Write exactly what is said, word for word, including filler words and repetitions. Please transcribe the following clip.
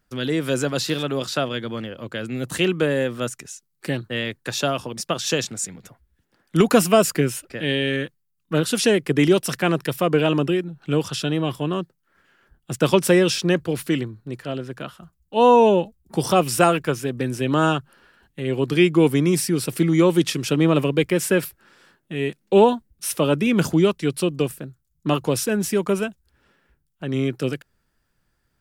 שמאלי, וזה משאיר לנו עכשיו, רגע בוא נראה. אוקיי, אז נתחיל בווסקס. כן. קשר אחורי, מספר שש נשים אותו. לוקאס ווסקס. כן. ואני חושב שכדי להיות שחקן התקפה בריאל מדריד, לאורך השנים האחרונות, אז אתה יכול לצייר שני פרופילים, נקרא לזה ככה. או כוכב זר כזה, בנזמה, רודריגו, ויניסיוס, אפילו יוביץ' שמשלמים עליו הרבה כסף, או ספרדי מחויות יוצאות דופן. מרקו אסנסיו כזה. אני, אתה יודע,